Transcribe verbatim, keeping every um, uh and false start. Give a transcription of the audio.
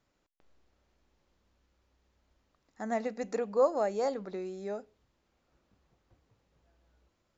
она любит другого а я люблю ее